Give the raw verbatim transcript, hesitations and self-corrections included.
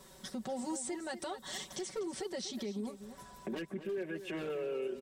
Parce que pour vous, c'est le matin. Qu'est-ce que vous faites à Chicago ? Eh bien, écoutez, avec euh,